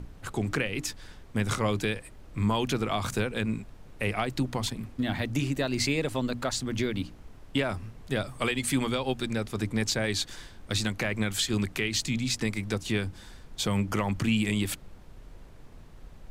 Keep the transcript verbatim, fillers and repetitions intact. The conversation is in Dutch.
concreet met een grote motor erachter en A I-toepassing. Ja, het digitaliseren van de customer journey. Ja, ja, alleen ik viel me wel op, inderdaad, wat ik net zei, is als je dan kijkt naar de verschillende case studies, denk ik dat je zo'n Grand Prix en je